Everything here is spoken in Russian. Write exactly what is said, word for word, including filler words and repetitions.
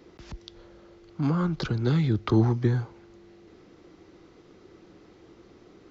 мантры на ютубе